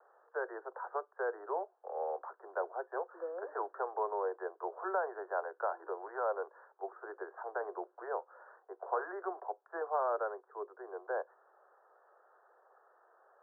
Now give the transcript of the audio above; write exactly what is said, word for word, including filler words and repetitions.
자리에서 다섯 자리로 어, 바뀐다고 하죠. 네. 글쎄 우편번호에 대한 또 혼란이 되지 않을까 이런 우려하는 목소리들이 상당히 높고요. 이 권리금 법제화라는 키워드도 있는데